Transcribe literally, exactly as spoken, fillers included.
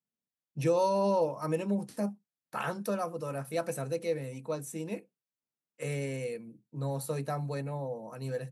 Yo, a mí no me gusta tanto la fotografía, a pesar de que me dedico al cine, eh, no soy tan bueno a nivel